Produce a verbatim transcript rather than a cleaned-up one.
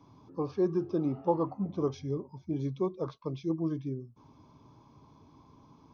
pel fet de tenir poca contracció o fins i tot expansió positiva.